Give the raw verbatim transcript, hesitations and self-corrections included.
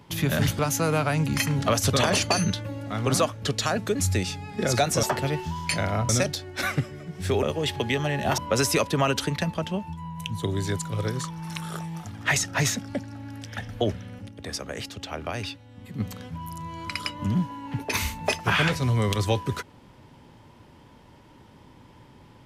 vier, ja. fünf Gläser da reingießen. Aber es ist total so. spannend. Einmal. Und es ist auch total günstig. Ja, das Ganze super. ist ein Kaffee. Ja, Set. Für Euro. Ich probiere mal den ersten. Was ist die optimale Trinktemperatur? So wie sie jetzt gerade ist. Heiß, heiß. Oh, der ist aber echt total weich. Eben. Mhm. Wir können jetzt noch mal über das Wort bekommen.